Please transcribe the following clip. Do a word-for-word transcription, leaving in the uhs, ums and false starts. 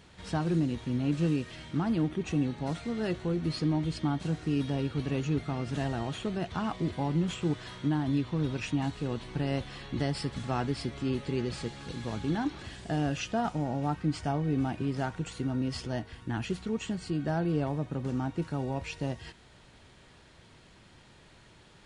Savremeni tinejdžeri manje uključeni u poslove koji bi se mogli smatrati da ih određuju kao zrele osobe, a u odnosu na njihove vršnjake od pre deset, dvadeset i trideset godina. Šta o ovakvim stavovima i zaključcima misle naši stručnjaci i da li je ova problematika uopšte